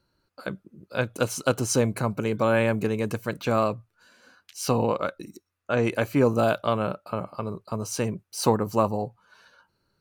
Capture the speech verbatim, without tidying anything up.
I'm at, at the same company, but I am getting a different job. So I I feel that on a on a, on the same sort of level.